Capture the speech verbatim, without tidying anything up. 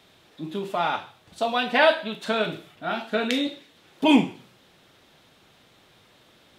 I'm too far. Someone cat, you turn. Huh? Turn in. Boom.